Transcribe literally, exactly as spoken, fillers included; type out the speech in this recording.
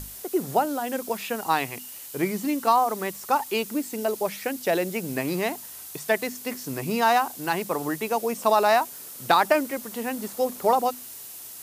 देखिए one liner question आए हैं, रीजनिंग का और मैथ्स का एक भी सिंगल क्वेश्चन चैलेंजिंग नहीं है, स्टैटिस्टिक्स नहीं आया, ना ही प्रोबेबिलिटी का कोई सवाल आया। डाटा इंटरप्रिटेशन जिसको थोड़ा बहुत